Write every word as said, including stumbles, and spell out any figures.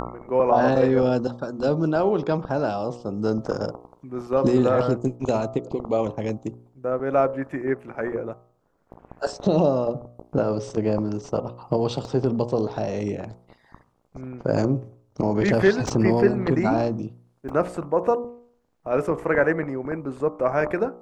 من جوه العربيه. ايوه، ده ف... ده من اول كام حلقة اصلا ده انت. بالظبط. ليه الحاجات اللي ده بتنزل على تيك توك بقى والحاجات دي. ده بيلعب جي تي ايه في الحقيقه ده. آه. لا بس جامد الصراحة، هو شخصية البطل الحقيقية يعني. مم. فاهم. هو ما في بيخافش، فيلم تحس ان في هو فيلم ممكن ليه عادي. بنفس البطل، انا لسه بتفرج عليه من يومين بالظبط او حاجه كده.